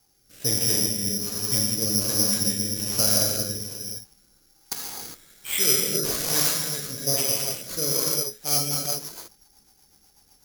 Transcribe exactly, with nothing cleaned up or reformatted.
thinking is influencing Canadian society? Sure, sure. Excellent question. So, um,